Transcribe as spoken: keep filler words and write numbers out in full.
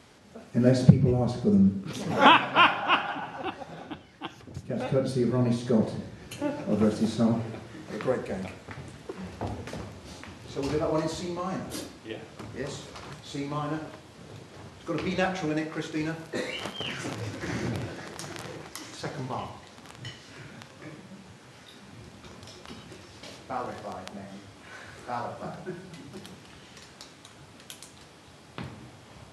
unless people ask for them. Just courtesy of Ronnie Scott, of rest his soul. A great gang. So we'll do that one in C minor. Yeah. Yes, C minor. It's got to be natural in it, Christina. Second bar. Valified, man. Valified.